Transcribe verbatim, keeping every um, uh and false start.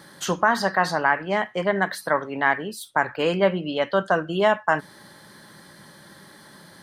Els sopars a casa l'àvia eren extraordinaris perquè ella vivia tot el dia pensant